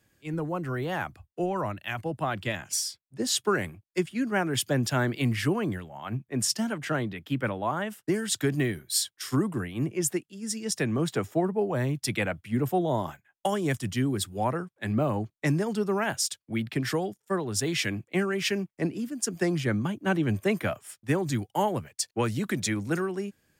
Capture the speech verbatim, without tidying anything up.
in the Wondery app or on Apple Podcasts. This spring, if you'd rather spend time enjoying your lawn instead of trying to keep it alive, there's good news. TruGreen is the easiest and most affordable way to get a beautiful lawn. All you have to do is water and mow, and they'll do the rest. Weed control, fertilization, aeration, and even some things you might not even think of. They'll do all of it, while you can do literally